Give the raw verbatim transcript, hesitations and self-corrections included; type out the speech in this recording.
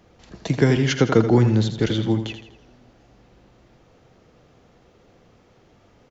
Ты горишь, как огонь на сберзвуке.